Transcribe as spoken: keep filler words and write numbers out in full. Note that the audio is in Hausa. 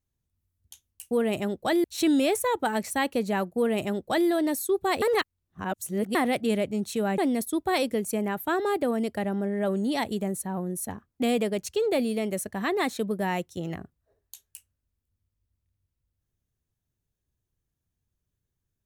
jagoran 'yan ƙwallo. Shin me yasa ba a sake jagoran 'yan ƙwallo na Super Eagles? Yana raɗe-raɗin cewa jagoran na Super Eagles yana fama da wani ƙaramin rauni a idon sawunsa. Ɗaya daga cikin dalilan da suka hana shi bugawa kenan.